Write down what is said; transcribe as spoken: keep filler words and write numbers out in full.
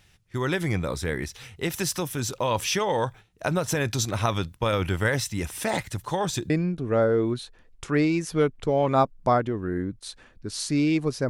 who are living in those areas. If the stuff is offshore, I'm not saying it doesn't have a biodiversity effect. Of course it... Wind rose, trees were torn up by the roots, the sea was